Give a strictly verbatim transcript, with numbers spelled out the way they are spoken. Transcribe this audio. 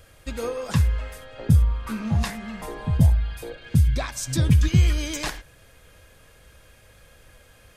Go. Mm. Gots to give.